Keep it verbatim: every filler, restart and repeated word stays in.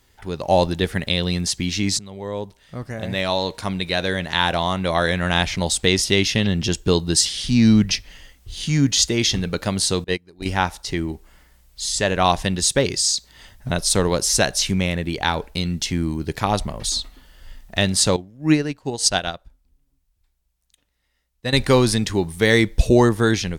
with all the different alien species in the world. Okay. And they all come together and add on to our International Space Station and just build this huge, huge station that becomes so big that we have to set it off into space. And that's sort of what sets humanity out into the cosmos. And so really cool setup. Then it goes into a very poor version of